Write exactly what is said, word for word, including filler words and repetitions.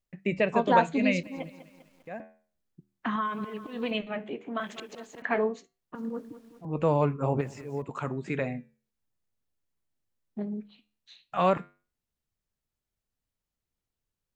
Teacher से और तो क्लास बनती के नहीं बीच में थी। क्या? हाँ बिल्कुल भी नहीं बनती थी मास टीचर से, खड़ूस हम लोग। वो तो ऑब्वियसली वो तो खड़ूस ही रहे हैं। हम्म, और